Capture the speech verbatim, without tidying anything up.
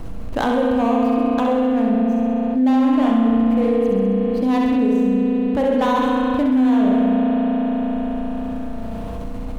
The other thoughts were other friends. Now and then occasionally she had to listen, but at last it came her hour.